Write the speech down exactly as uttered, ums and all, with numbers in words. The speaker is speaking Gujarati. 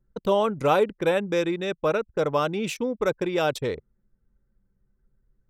અર્થોન ડ્રાઈડ ક્રેનબેરીને પરત કરવાની શું પ્રક્રિયા છે?